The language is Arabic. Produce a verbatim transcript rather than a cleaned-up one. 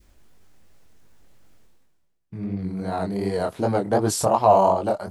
مم، يعني افلام اجنبي الصراحه لا.